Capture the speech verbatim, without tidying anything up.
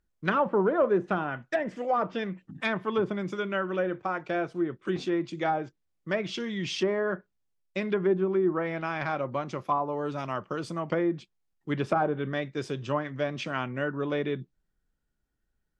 Now for real this time. Thanks for watching and for listening to the Nerd Related Podcast. We appreciate you guys. Make sure you share individually. Ray and I had a bunch of followers on our personal page. We decided to make this a joint venture on Nerd Related.